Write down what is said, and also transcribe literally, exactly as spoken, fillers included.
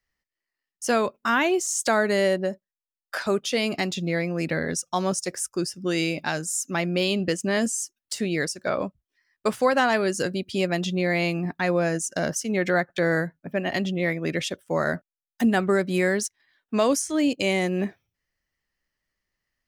So I started coaching engineering leaders almost exclusively as my main business two years ago. Before that, I was a V P of engineering. I was a senior director. I've been in engineering leadership for a number of years, mostly in